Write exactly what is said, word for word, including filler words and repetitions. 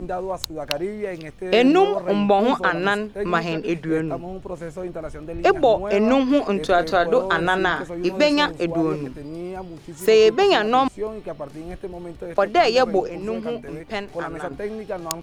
enum mbɔ ho anan mahen eduonu ebo enum ho ntuatuado anana ibenya eduonu se ibenya no ode yebo enum ho pen anan